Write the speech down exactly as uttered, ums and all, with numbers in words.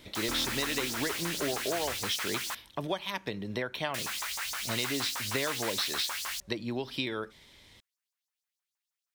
submitted a written or oral history of what happened in their county, and it is their voices that you will hear